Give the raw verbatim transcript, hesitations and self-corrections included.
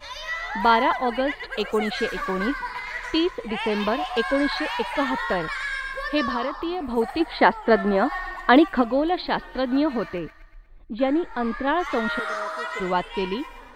बारा ऑगस्ट एकोणीसशे एकोणीस, तीस डिसेंबर एकोणीसशे एकाहत्तर हे भारतीय भौतिकशास्त्रज्ञ आणि खगोलशास्त्रज्ञ होते, ज्यांनी अंतराळ संशोधनाची सुरुवात केली